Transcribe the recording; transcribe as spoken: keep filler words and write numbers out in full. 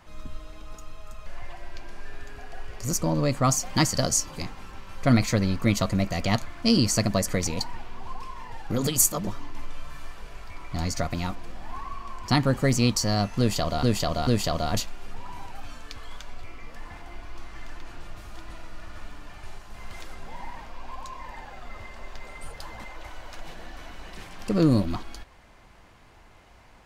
Does this go all the way across? Nice, it does. Okay. Trying to make sure the green shell can make that gap. Hey, second place, Crazy eight. Release the... Now he's dropping out. Time for a Crazy eight uh, blue shell dodge. Blue shell dodge. Blue shell dodge. Kaboom!